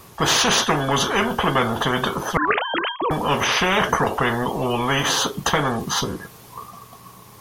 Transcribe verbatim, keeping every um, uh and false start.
The system was implemented through a form of sharecropping or lease tenancy.